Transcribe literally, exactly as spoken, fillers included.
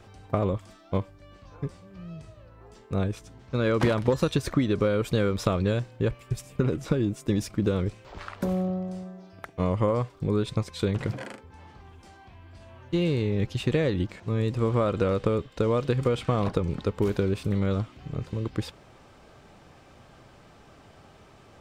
Halo. O. Nice. No ja obijam bossa czy squidy, bo ja już nie wiem sam, nie? Ja tyle co jest z tymi squidami. Oho, muzyczna skrzynka. Jej, jakiś relik. No i dwa wardy, ale to te wardy chyba już mam, te, te płyty, jeśli nie mylę. No to mogę pójść